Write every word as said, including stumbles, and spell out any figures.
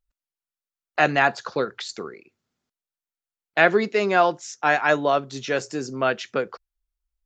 and that's Clerks three. Everything else I, I loved just as much, but